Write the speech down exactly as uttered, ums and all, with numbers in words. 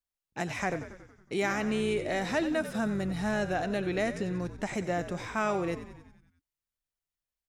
الحرب. يعني هل نفهم من هذا أن الولايات المتحدة تحاول